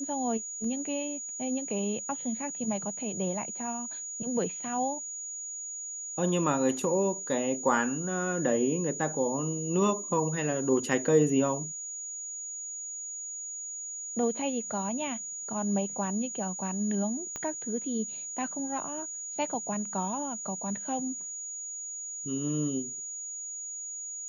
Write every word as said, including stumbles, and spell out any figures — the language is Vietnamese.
xong rồi những cái những cái option khác thì mày có thể để lại cho những buổi sau. Ơ nhưng mà cái chỗ cái quán ờ, đấy người ta có nước không hay là đồ trái cây gì không? Đồ chay thì có nha, còn mấy quán như kiểu quán nướng các thứ thì tao không rõ, sẽ có quán có hoặc có quán không. Ừ.